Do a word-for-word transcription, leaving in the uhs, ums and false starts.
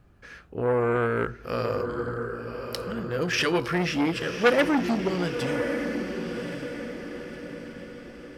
or um, I don't know, show appreciation, whatever you want to do.